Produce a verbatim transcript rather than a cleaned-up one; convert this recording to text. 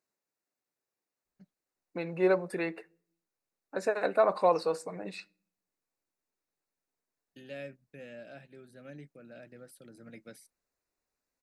من جيل ابو تريكة. سألتها لك خالص اصلا. ماشي. لعب اهلي وزمالك ولا اهلي بس ولا زمالك بس؟